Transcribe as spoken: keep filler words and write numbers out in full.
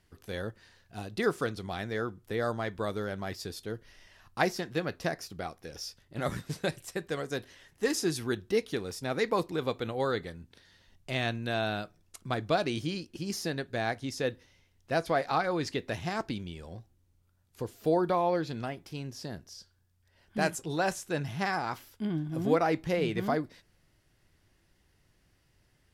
there. Uh, dear friends of mine, they're, they are my brother and my sister. I sent them a text about this. And I, I sent them, I said, this is ridiculous. Now, they both live up in Oregon. And uh, my buddy, he he sent it back. He said, that's why I always get the Happy Meal for four dollars and nineteen cents. That's mm. less than half mm-hmm. of what I paid. Mm-hmm. If I